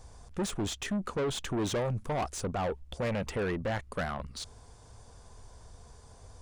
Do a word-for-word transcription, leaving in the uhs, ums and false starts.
This was too close to his own thoughts about planetary backgrounds.